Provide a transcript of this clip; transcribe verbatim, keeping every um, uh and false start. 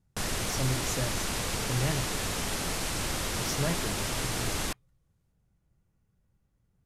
Somebody says, the mannequin, the sniper.